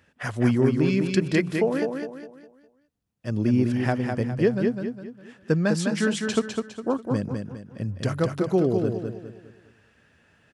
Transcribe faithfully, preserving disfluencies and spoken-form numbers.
Have we your leave to dig for it? And leave having been given, the messengers took workmen and dug up the gold.